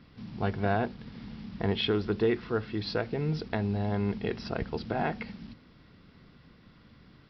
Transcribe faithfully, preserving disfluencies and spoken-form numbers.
like that, and it shows the date for a few seconds, and then it cycles back,